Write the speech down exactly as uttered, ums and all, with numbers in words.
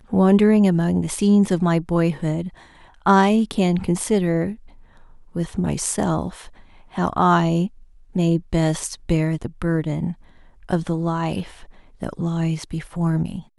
Wandering among the scenes of my boyhood, I can consider with myself how I may best bear the burden of the life that lies before me.